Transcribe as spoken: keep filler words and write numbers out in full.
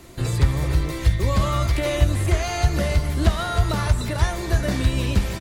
Oh, que enciende lo más grande de mí.